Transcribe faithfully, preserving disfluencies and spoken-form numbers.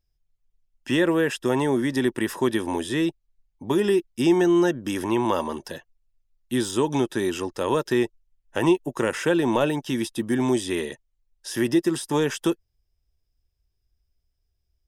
Первое, что они увидели при входе в музей, были именно бивни мамонта. Изогнутые и желтоватые, они украшали маленький вестибюль музея, свидетельствуя, что